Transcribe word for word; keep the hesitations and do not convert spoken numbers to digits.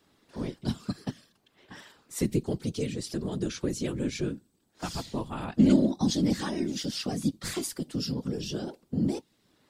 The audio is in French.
Oui. C'était compliqué justement de choisir le jeu par rapport à... Non, en général, je choisis presque toujours le jeu, mais